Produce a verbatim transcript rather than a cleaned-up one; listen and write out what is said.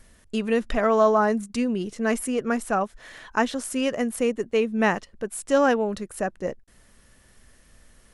Even if parallel lines do meet, and I see it myself, I shall see it and say that they've met, but still I won't accept it.